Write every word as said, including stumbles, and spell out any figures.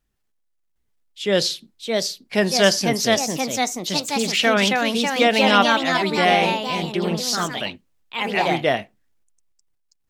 Just, just consistency. Consistency. consistency. Just keep showing, keep, showing, keep showing, getting up every day and doing something every day. Every day.